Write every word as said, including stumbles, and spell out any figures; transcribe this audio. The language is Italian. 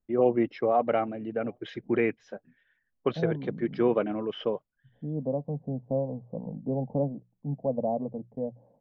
Jovic o Abraham gli danno più sicurezza, forse perché è più Ehm, giovane, non lo so. sì, però con Senseo non so, non- devo ancora inquadrarlo perché